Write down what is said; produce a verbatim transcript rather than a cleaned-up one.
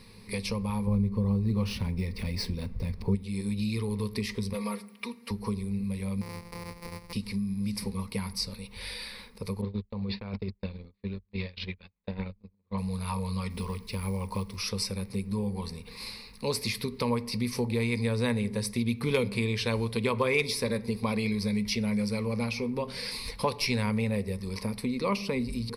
Csabával, mikor az igazsággyertyái születtek, hogy, hogy íródott, és közben már tudtuk, hogy vagy a, kik mit fognak játszani. Tehát akkor tudtam, hogy feltétlenül Fülöpi Erzsébettel, Ramonával, Nagy Dorottyával, Katussal szeretnék dolgozni. Azt is tudtam, hogy Tibi fogja írni a zenét, ez Tibi külön kérése volt, hogy abban én is szeretnék már élőzenét csinálni az előadásodban, hadd csinálom én egyedül. Tehát, hogy így lassan így, így